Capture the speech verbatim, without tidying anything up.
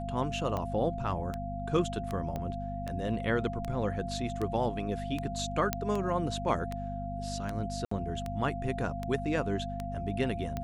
Tom shut off all power, coasted for a moment, and then, ere the propeller had ceased revolving, if he could start the motor on the spark, the silent cylinders might pick up with the others and begin again.